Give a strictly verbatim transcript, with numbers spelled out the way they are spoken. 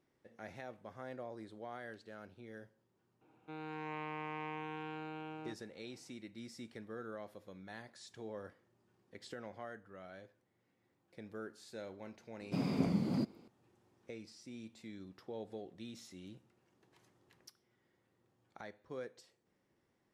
I have behind all these wires down here is an A C to D C converter off of a Maxtor external hard drive. Converts uh, one twenty A C to twelve volt D C. I put